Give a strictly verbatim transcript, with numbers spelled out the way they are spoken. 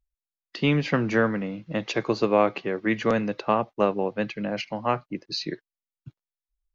Teams from Germany and Czechoslovakia rejoined the top level of international hockey this year.